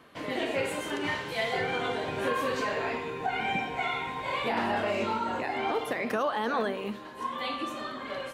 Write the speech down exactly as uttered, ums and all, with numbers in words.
Did you fix this one yet? Yeah, I did a little bit. So switch the other way. Yeah, that way. Yeah. Oh, sorry. Go Emily. Thank you so much.